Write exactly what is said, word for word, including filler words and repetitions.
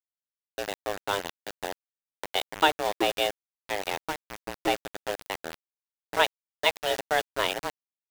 Right, next one is the first line.